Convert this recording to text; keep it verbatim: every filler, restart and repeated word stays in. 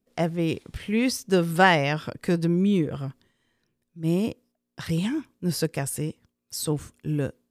avait plus de verre que de murs. Mais rien ne se cassait, sauf le